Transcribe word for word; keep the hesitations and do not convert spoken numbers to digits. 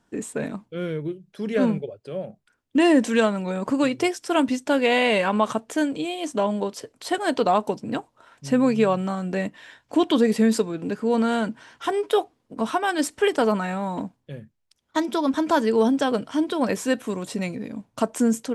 있어요. 예, 그 둘이 하는 응. 거 맞죠? 네, 둘이 하는 거예요. 그거 이 음, 텍스트랑 비슷하게 아마 같은 이에이에서 나온 거 최, 최근에 또 나왔거든요? 제목이 기억 안 음, 나는데 그것도 되게 재밌어 보이던데 그거는 한쪽 그 화면을 스플릿 하잖아요. 예. 한쪽은 판타지고 한쪽은 한쪽은 에스에프로 진행이 돼요. 같은